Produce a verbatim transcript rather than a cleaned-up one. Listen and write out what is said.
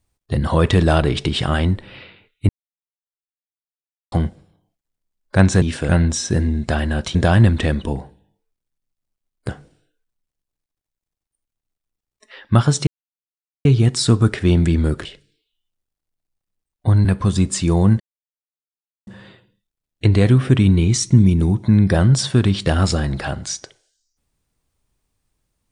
Denn heute lade ich dich ein, in ganz in Tiefe, ganz in deiner, in deinem Tempo. Mach es dir jetzt so bequem wie möglich. Und eine Position, in der du für die nächsten Minuten ganz für dich da sein kannst.